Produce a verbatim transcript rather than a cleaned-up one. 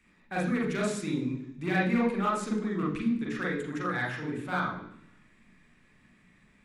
As we have just seen, the ideal cannot simply repeat the traits which are actually found.